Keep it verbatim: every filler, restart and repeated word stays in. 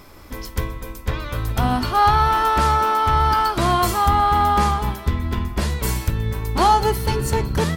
Aha, aha, all the things I could